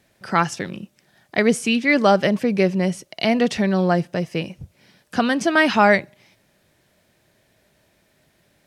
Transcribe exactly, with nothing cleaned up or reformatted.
cross for me. I receive your love and forgiveness and eternal life by faith. Come into my heart